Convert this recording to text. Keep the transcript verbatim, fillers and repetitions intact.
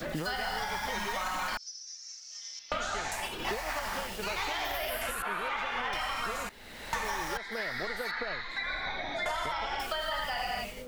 You heard that? Yes, ma'am. What does that say?